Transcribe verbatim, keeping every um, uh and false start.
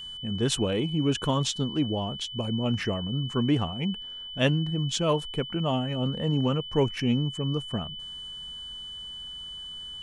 In this way he was constantly watched by Moncharmin from behind, and himself kept an eye on anyone approaching from the front.